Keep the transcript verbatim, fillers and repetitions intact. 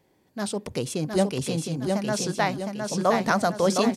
那时候不给现，不用给现金，不用给时代，我们老板常常多辛